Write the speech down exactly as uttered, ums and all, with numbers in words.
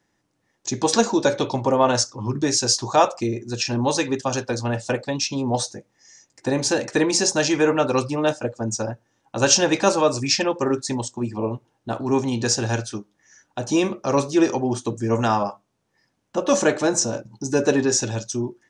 Při poslechu takto komponované hudby se sluchátky začne mozek vytvářet tzv. Frekvenční mosty, kterým se, kterými se snaží vyrovnat rozdílné frekvence a začne vykazovat zvýšenou produkci mozkových vln na úrovni deset hertzů a tím rozdíly obou stop vyrovnává. Tato frekvence, zde tedy deset hertzů,